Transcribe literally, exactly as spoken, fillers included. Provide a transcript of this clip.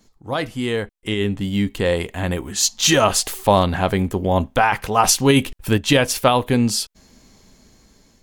right here in the U K, and it was just fun having the one back last week for the Jets Falcons.